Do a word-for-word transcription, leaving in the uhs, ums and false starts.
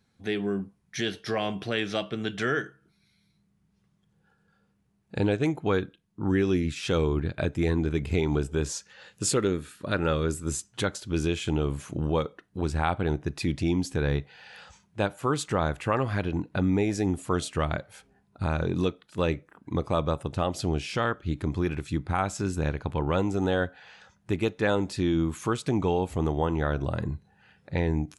They were just drawing plays up in the dirt. And I think what really showed at the end of the game was this, this sort of, I don't know, is this juxtaposition of what was happening with the two teams today. That first drive, Toronto had an amazing first drive. Uh, it looked like McLeod Bethel-Thompson was sharp. He completed a few passes. They had a couple of runs in there. They get down to first and goal from the one-yard line. And